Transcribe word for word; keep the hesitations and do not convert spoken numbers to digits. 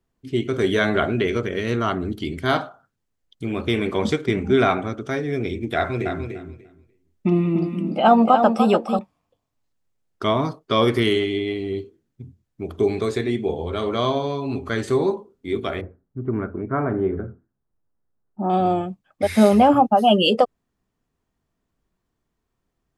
khi có thời gian rảnh để có thể làm những chuyện khác, nhưng mà khi mình còn sức thì mình cứ làm thôi, tôi thấy nghĩ cũng chả vấn đề gì. Ừm, Thế ông Thế có tập ông thể có tập dục thể không? Có, tôi thì một tuần tôi sẽ đi bộ đâu đó một cây số kiểu vậy, nói chung là cũng khá là nhiều đó. Ờ, bình thường nếu không phải ngày nghỉ tôi